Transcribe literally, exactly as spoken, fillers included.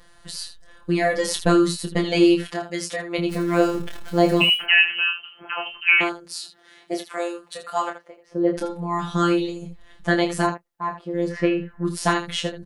We are disposed to believe that Mister Minigarode, like all hands, is prone to colour things a little more highly than exact accuracy would sanction.